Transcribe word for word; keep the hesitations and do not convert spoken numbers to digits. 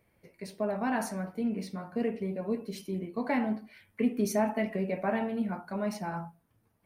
kes pole varasemalt Inglismaa kõrgliiga vutistiili kogenud, Briti saartel kõige paremini hakkama ei saa.